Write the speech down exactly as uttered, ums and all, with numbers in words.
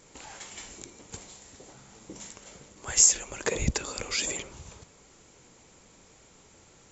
мастер и маргарита хороший фильм